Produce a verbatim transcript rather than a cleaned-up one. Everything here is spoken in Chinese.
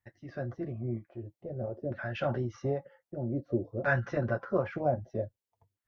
在计算机领域指电脑键盘上的一些用于组合按键的特殊按键。